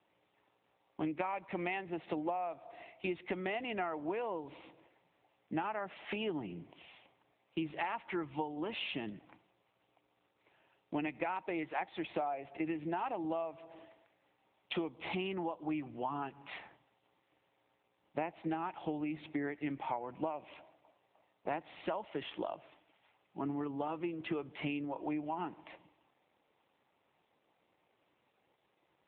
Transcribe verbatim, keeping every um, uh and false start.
When God commands us to love, He is commanding our wills, not our feelings. He's after volition. When agape is exercised, it is not a love to obtain what we want. That's not Holy Spirit-empowered love. That's selfish love, when we're loving to obtain what we want.